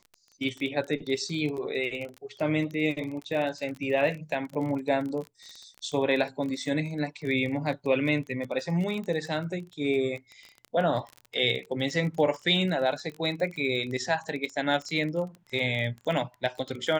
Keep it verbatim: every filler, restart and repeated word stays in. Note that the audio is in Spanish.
Sí, fíjate que sí, eh, justamente muchas entidades están promulgando sobre las condiciones en las que vivimos actualmente. Me parece muy interesante que, bueno, eh, comiencen por fin a darse cuenta que el desastre que están haciendo, eh, bueno, las construcciones